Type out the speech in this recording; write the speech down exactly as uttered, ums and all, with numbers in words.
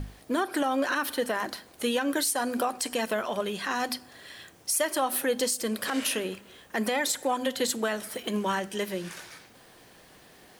Not long after that, the younger son got together all he had, set off for a distant country, and there squandered his wealth in wild living.